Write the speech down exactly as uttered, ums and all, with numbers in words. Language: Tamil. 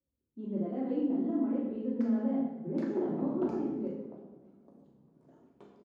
இந்த தடவை நல்ல மழை பெய்ததுனால விளைச்சல் அமோகமா இருக்கு.